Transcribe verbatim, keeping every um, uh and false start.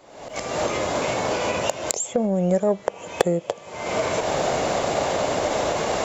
все не работает